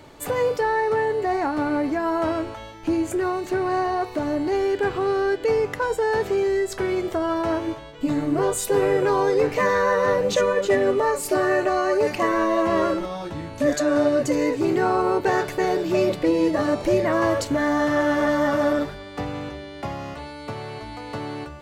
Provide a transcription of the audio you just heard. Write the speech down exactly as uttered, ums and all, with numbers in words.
Slaves die when they are young. He's known throughout the neighborhood because of his green thumb. You must learn all you can, George, you must learn all you can. Little did he know back then he'd be the Peanut Man.